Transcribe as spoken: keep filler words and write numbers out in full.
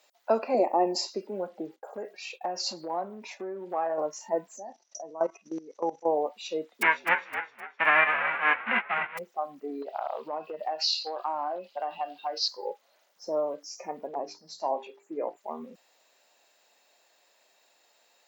Okay, I'm speaking with the Klipsch S one True Wireless headset. I like the oval-shaped from the uh, rugged S four i that I had in high school, so it's kind of a nice nostalgic feel for me.